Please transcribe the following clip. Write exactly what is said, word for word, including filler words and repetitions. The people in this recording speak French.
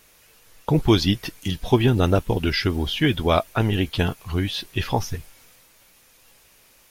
Composite, il provient d'un apport de chevaux suédois, américains, russes et français.